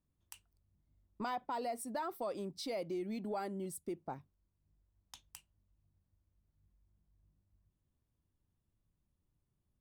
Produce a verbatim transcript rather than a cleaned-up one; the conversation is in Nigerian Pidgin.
my paale siddon for im chair dey read one newspaper.